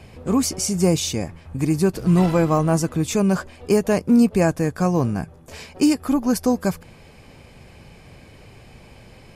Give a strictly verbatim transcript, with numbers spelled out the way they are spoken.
Русь сидящая, грядет новая волна заключенных, и это не пятая колонна. И круглый стол Кавказа.